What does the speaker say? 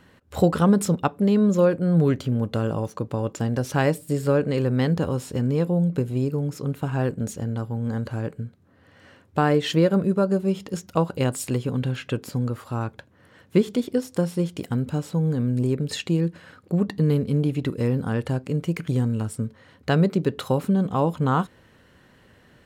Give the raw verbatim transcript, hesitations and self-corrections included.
Programme zum Abnehmen sollten multimodal aufgebaut sein. Das heißt, sie sollten Elemente aus Ernährung, Bewegungs- und Verhaltensänderungen enthalten. Bei schwerem Übergewicht ist auch ärztliche Unterstützung gefragt. Wichtig ist, dass sich die Anpassungen im Lebensstil gut in den individuellen Alltag integrieren lassen, damit die Betroffenen auch nach